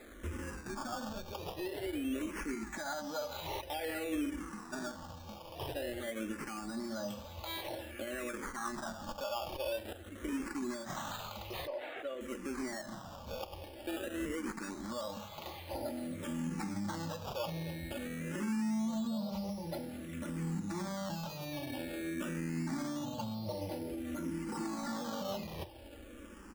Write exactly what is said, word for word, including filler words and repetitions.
Because of the very nature, because of our own, uh, I don't know what it's called anyway. I don't know what it sounds like, but like the beatiness, the soft stuff, but doesn't it? It's really good as well. Let's go.